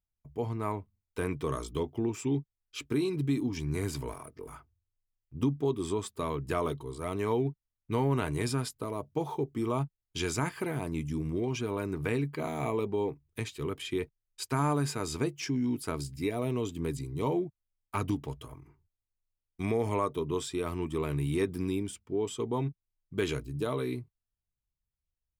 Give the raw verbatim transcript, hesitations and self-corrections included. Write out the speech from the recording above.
a pohnal tentoraz do klusu, šprint by už nezvládla. Dupot zostal ďaleko za ňou, no ona nezastala, pochopila, že zachrániť ju môže len veľká, alebo ešte lepšie, stále sa zväčšujúca vzdialenosť medzi ňou a Dupotom. Mohla to dosiahnuť len jedným spôsobom, bežať ďalej